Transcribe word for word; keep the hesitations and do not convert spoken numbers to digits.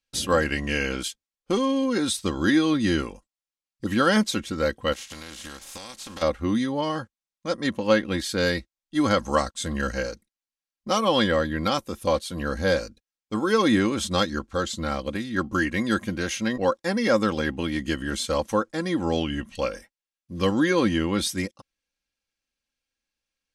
This writing is, who is the real you? If your answer to that question is your thoughts about who you are, let me politely say, you have rocks in your head. Not only are you not the thoughts in your head, the real you is not your personality, your breeding, your conditioning, or any other label you give yourself or any role you play. The real you is the